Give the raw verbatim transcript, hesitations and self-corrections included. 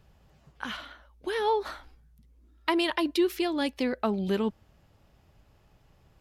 Uh, well, I mean, I do feel like they're a little